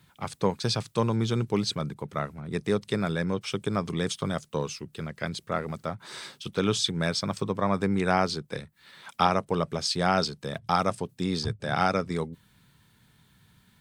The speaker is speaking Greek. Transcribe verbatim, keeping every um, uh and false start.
Αυτό, ξέρεις, αυτό νομίζω είναι πολύ σημαντικό πράγμα. Γιατί ό,τι και να λέμε, όσο και να δουλεύεις τον εαυτό σου και να κάνεις πράγματα, στο τέλος της ημέρας, αν αυτό το πράγμα δεν μοιράζεται, άρα πολλαπλασιάζεται, άρα φωτίζεται, άρα διο...